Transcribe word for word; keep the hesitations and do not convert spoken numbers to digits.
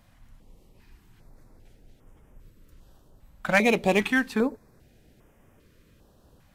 Could I get a pedicure too?